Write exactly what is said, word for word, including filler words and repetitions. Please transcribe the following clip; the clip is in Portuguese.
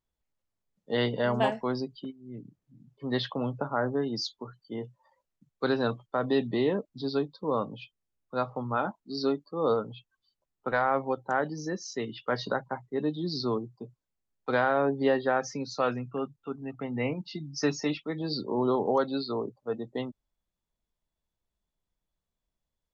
É, é uma Vai. coisa que, que me deixa com muita raiva é isso, porque, por exemplo, para beber, dezoito anos. Para fumar, dezoito anos. Para votar, dezesseis. Para tirar carteira, dezoito. Para viajar assim sozinho, todo, todo independente, dezesseis para dezoito, ou, ou a dezoito, vai depender.